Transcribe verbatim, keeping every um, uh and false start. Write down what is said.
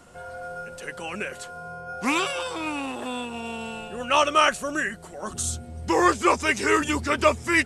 and take on it. You're not a match for me, Quarks. There is nothing here you can defeat